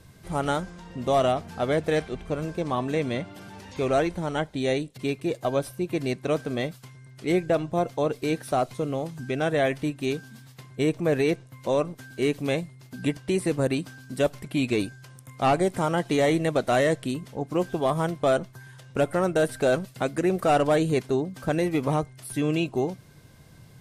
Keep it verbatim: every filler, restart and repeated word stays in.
थाना द्वारा अवैध रेत उत्खनन के मामले में केवलारी थाना टीआई के के अवस्थी के नेतृत्व में एक डंपर और एक सात सौ नौ बिना रॉयल्टी के, एक में रेत और एक में गिट्टी से भरी जब्त की गई। आगे थाना टीआई ने बताया कि उपरोक्त वाहन पर प्रकरण दर्ज कर अग्रिम कार्रवाई हेतु खनिज विभाग सिवनी को